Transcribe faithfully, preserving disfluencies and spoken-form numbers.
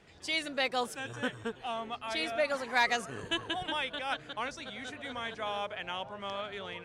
Cheese and pickles. That's it. Um, Cheese, I, uh, pickles, and crackers. Oh my God. Honestly, you should do my job, and I'll promote Elaine.